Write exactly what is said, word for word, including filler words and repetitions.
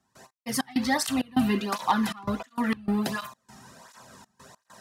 Okay, so I just made a video on how to remove your